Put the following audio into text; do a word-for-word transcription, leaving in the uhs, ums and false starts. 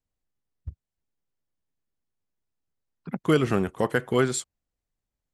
Tranquilo, Júnior. Qualquer coisa,